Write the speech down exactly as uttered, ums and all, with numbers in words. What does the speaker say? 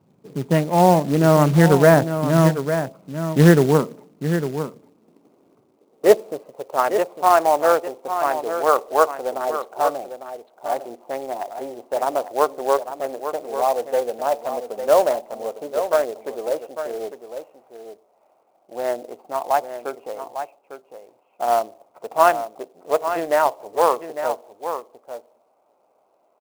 You think, oh, you know, I'm here to rest. No, I'm here to rest. No, you're here to work. You're here to work. This is the time. This time on earth is the time to work. Work for the night is coming. Right? We sing that. Jesus said, I must work to work for him that sent me while the day the night cometh, but no man can work. He's referring to the tribulation period when it's not like the church age. Um, the time, what to do now is to work, because